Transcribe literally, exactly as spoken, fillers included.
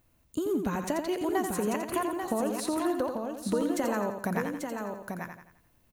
ᱤᱧ ᱵᱟᱡᱟᱨ ᱨᱮ ᱚᱱᱟ ᱥᱮᱭᱟᱨ ᱠᱟᱱ ᱯᱷᱚᱞ ᱥᱴᱳᱨ ᱨᱮᱫᱚ ᱵᱟᱹᱧ ᱪᱟᱞᱟᱣᱚᱜ ᱠᱟᱱᱟ